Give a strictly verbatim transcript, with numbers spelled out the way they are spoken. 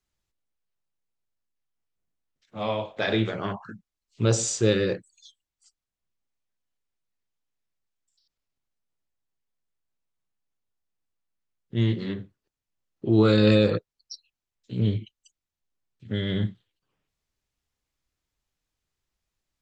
اه تقريبا اه. بس آه، م- م. و م- م.